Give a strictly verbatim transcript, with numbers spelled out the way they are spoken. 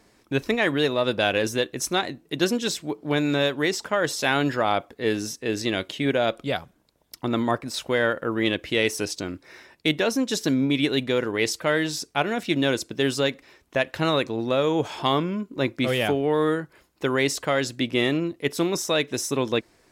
The thing I really love about it is that it's not, it doesn't just, when the race car sound drop is, is you know, queued up yeah. on the Market Square Arena P A system, it doesn't just immediately go to race cars. I don't know if you've noticed, but there's like that kind of like low hum, like before oh, yeah. the race cars begin. It's almost like this little like